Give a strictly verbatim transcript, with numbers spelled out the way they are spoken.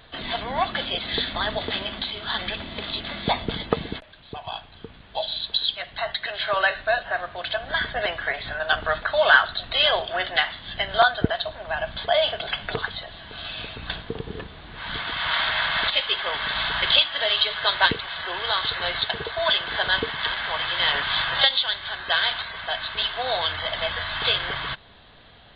have rocketed by a whopping two hundred fifty percent. Summer wasps. Yes, pest control experts have reported a massive increase in the number of call-outs to deal with nests in London. They're talking about a plague of little blighters. Typical. The kids have only just gone back to school after the most appalling summer. And what do you know? The sunshine comes out, but be warned, there's a sting